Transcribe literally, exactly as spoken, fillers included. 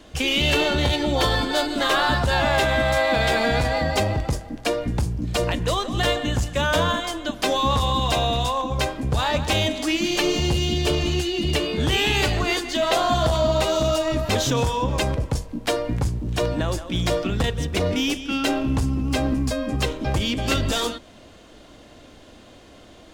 killing one another. I don't like this kind of war. Why can't we live with joy for sure? Now people, let's be people. People don't